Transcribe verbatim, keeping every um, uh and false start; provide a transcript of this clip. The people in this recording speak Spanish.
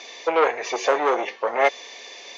Solo es necesario disponer